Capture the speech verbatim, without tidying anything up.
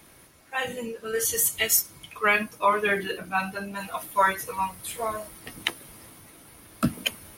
President Ulysses S. Grant ordered the abandonment of forts along the trail.